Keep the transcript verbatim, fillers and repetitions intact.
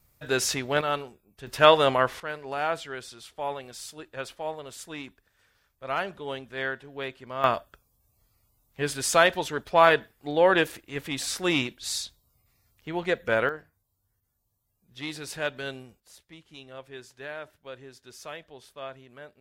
this, he went on to tell them, "Our friend Lazarus is falling asleep, has fallen asleep, but I'm going there to wake him up." His disciples replied, "Lord, if, if he sleeps, he will get better." Jesus had been speaking of his death, but his disciples thought he meant